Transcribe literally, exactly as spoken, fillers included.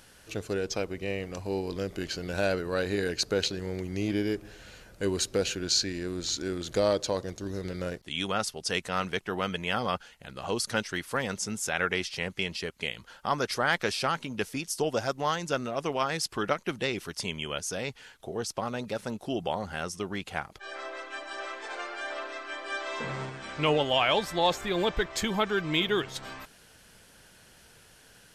For that type of game, the whole Olympics, and to have it right here, especially when we needed it, it was special to see. It was it was God talking through him tonight. The U S will take on Victor Wembanyama and the host country France in Saturday's championship game. On the track, a shocking defeat stole the headlines on an otherwise productive day for Team U S A. Correspondent Gethin Coolbaugh has the recap. Noah Lyles lost the Olympic two hundred meters.